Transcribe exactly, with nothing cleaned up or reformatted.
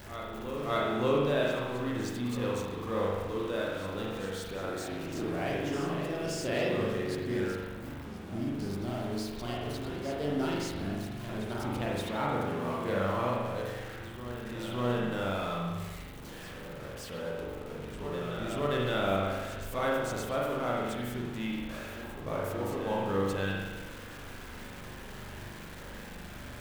All right, load that. I'm going to read his details of the grow. Load that and a link there, Scott. Right. You know what I'm going to say? He does not. His plant was pretty goddamn nice, man. There's nothing catastrophically wrong. Yeah, well, he's running, uh, sorry, he's running, he's running uh, five, it says five foot high by two foot deep by four foot long grow tent.